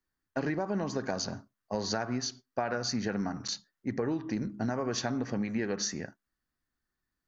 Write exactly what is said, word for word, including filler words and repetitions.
Arribaven els de casa, els avis, pares i germans, i per últim anava baixant la família Garcia.